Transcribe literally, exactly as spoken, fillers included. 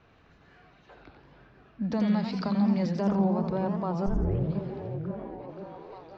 Да нафиг оно мне здорово, твоя база.